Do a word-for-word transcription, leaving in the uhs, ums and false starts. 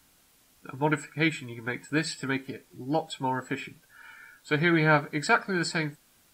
a modification you can make to this to make it lots more efficient. So here we have exactly the same